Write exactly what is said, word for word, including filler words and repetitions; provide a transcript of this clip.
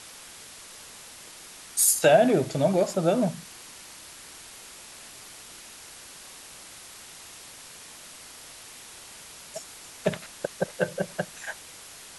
Sério? Tu não gosta dela?